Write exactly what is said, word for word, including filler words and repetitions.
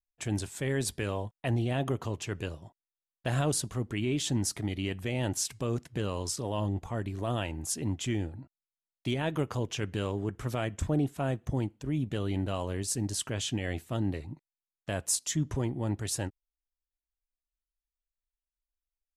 Veterans Affairs Bill and the Agriculture Bill. The House Appropriations Committee advanced both bills along party lines in June. The Agriculture Bill would provide twenty-five point three billion dollars in discretionary funding. That's two point one percent